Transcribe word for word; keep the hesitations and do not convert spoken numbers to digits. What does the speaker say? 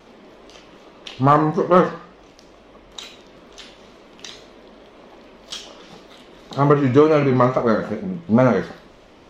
Mam też sampai videonya lebih mantap ya, gimana guys?